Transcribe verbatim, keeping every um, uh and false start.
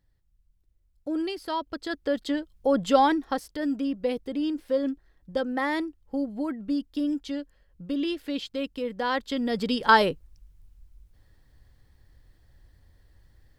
उन्नी सौ पच्चतर च, ओह् जान हस्टन दी बेहतरीन film the man who would be king च बिली फिश दे किरदार च नजरी आए।